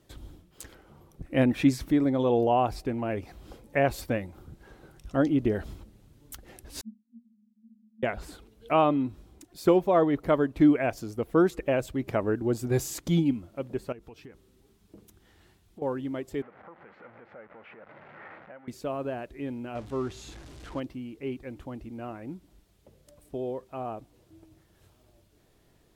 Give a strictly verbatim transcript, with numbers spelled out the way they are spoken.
And she's feeling a little lost in my S thing. Aren't you, dear? Yes. Um, so far we've covered two S's. The first S we covered was the scheme of discipleship. Or you might say the purpose of discipleship. And we saw that in uh, verse twenty-eight and twenty-nine. For uh,